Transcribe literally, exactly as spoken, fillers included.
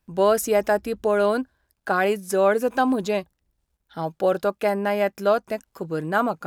बस येता ती पळोवन काळीज जड जाता म्हजें. हांव परतो केन्ना येतलों तें खबर ना म्हाका.